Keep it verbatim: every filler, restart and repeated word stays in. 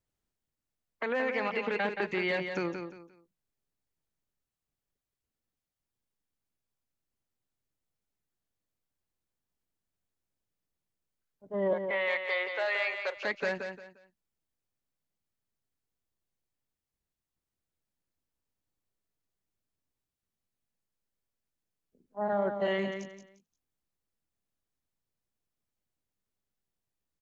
¿Cuál es el que más disfrutaste, dirías tú? Ok, ok, está bien, perfecto. Ah, ok.